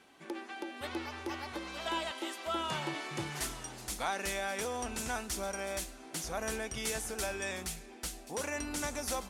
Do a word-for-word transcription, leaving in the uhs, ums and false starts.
Gare ayon nan soare, soare legi esulalen. Uren nage zop